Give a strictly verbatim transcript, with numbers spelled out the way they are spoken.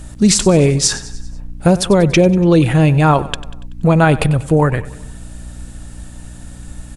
Leastways, that's where I generally hang out when I can afford it.